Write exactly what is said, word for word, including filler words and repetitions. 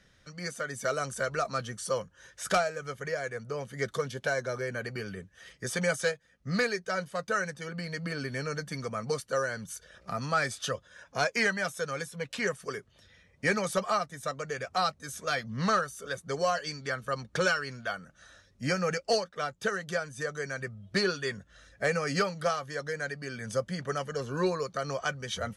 Based on this alongside Black Magic Sound. Sky level for the item. Don't forget Country Tiger going in the building. You see me, I say Militant Fraternity will be in the building. You know the thing, man. Busta Rhymes and Maestro. I uh, hear me, I say now, listen me carefully. You know some artists are going there. The artists like Merciless, the War Indian from Clarendon. You know the Outlaw, Terry Gansey are going in the building. I know Young Garvey are going in the building. So people now for just roll out and no admission.